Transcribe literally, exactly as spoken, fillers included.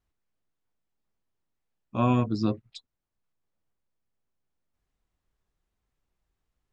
اه بالظبط.